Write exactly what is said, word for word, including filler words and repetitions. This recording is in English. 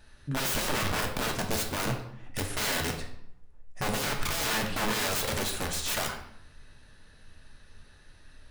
Most of them had planted this one and fired it, and without calling, he realized of his first shot.